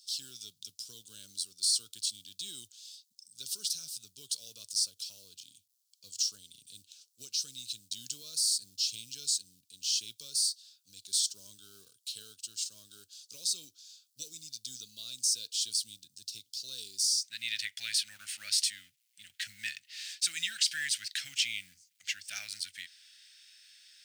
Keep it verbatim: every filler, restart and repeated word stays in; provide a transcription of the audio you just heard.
here are the, the programs or the circuits you need to do. The first half of the book's all about the psychology of training and what training can do to us and change us and, and shape us, make us stronger, our character stronger, but also what we need to do, the mindset shifts need to, to take place that need to take place in order for us to, you know, commit. So in your experience with coaching, I'm sure thousands of people,